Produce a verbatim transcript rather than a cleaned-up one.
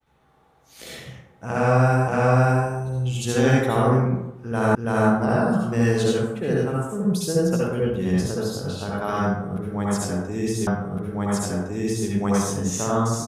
Euh, euh, je dirais quand même la, la mer, mais j'avoue que dans le fond, une piscine, ça peut être bien. Ça, ça, ça a quand même un peu moins de saleté, c'est un peu moins de saleté, c'est moins salissant.